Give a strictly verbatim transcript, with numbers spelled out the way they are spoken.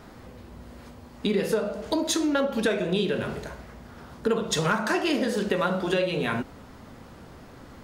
이래서 엄청난 부작용이 일어납니다. 그러면 정확하게 했을 때만 부작용이 안